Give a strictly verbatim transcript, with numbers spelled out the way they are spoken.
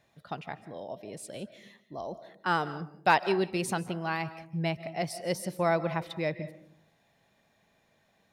contract law, obviously, lol. Um, but it would be something like Mecca, a, a Sephora would have to be open